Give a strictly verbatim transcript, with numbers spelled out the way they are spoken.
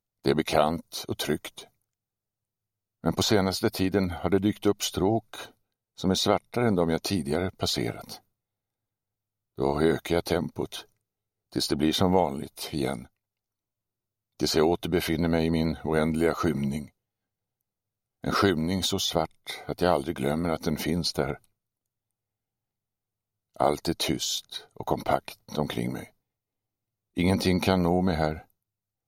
Det är bekant och tryggt. Men på senaste tiden har det dykt upp stråk som är svartare än de jag tidigare passerat. Då ökar jag tempot tills det blir som vanligt igen. Tills jag åter befinner mig i min oändliga skymning. En skymning så svart att jag aldrig glömmer att den finns där. Allt är tyst och kompakt omkring mig. Ingenting kan nå mig här.